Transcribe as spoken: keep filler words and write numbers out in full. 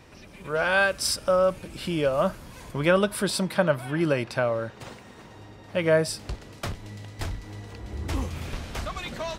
Rats up here. We gotta look for some kind of relay tower. Hey guys. Somebody call